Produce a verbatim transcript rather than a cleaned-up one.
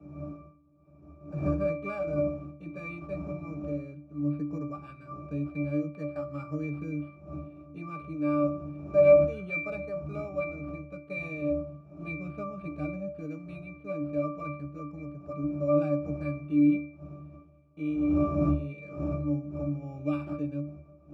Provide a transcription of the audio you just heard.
Claro, y te dicen como que música urbana, te dicen algo que jamás hubieses imaginado. Pero sí, yo por ejemplo, bueno, siento que mis gustos musicales estuvieron bien influenciados, por ejemplo, como que por toda la época de M T V y, y como, como base, ¿no?